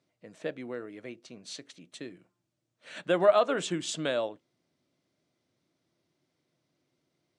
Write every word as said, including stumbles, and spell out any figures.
in February of eighteen sixty-two. There were others who smelled